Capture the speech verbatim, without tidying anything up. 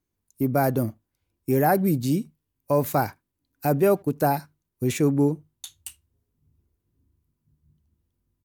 Ìbàdàn, Ìrágbìjí, Ọ̀fà, Abẹ́òkúta, Òṣogbo.